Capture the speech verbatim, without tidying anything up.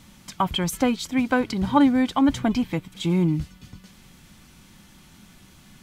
after a Stage three vote in Holyrood on the twenty-fifth of June.